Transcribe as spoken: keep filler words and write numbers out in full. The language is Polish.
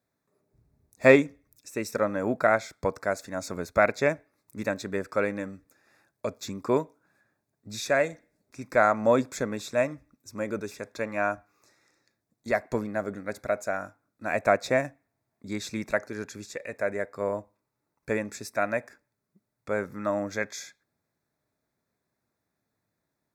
Hej, z tej strony Łukasz, podcast Finansowe Wsparcie. Witam Ciebie w kolejnym odcinku. Dzisiaj kilka moich przemyśleń z mojego doświadczenia, jak powinna wyglądać praca na etacie, jeśli traktujesz oczywiście etat jako pewien przystanek, pewną rzecz,